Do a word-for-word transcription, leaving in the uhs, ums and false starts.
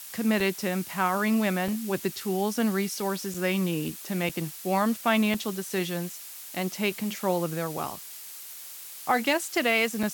committed to empowering women with the tools and resources they need to make informed financial decisions and take control of their wealth. Our guest today is an